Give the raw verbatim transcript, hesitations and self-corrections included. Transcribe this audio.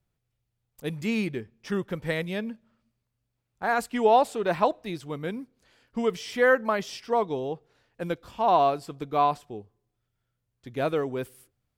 Indeed, true companion, I ask you also to help these women who have shared my struggle in the cause of the gospel, together with